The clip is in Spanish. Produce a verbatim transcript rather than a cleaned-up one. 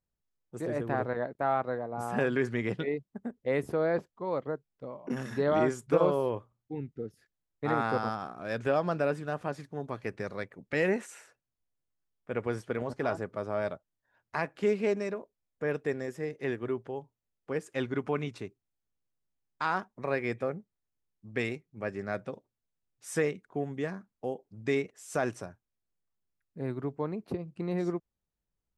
No Sí, estoy estaba, seguro. rega- estaba regalada. Luis Miguel. Sí, eso es correcto. Llevas dos Listo. puntos. Viene mi turno. Ah, a ver, te voy a mandar así una fácil como para que te recuperes. Pero pues esperemos que la Ajá. sepas. A ver, ¿a qué género pertenece el grupo? Pues el grupo Nietzsche. A, reggaetón. B, vallenato. C, cumbia. O D, salsa. El grupo Nietzsche. ¿Quién es el grupo?